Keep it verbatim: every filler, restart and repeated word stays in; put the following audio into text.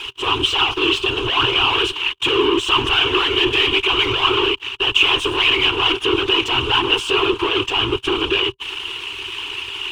from southeast in the morning hours to sometime during midday becoming northerly. That chance of raining at night through the daytime, not necessarily gray time, but through the day.